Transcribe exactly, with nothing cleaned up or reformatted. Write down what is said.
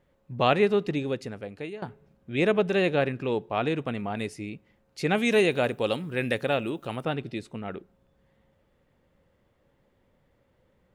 భార్యతో తిరిగి వచ్చిన వెంకయ్య వీరభద్రయ్య గారింట్లో పాలేరు పని మానేసి చినవీరయ్య గారి పొలం రెండెకరాలు కమతానికి తీసుకున్నాడు.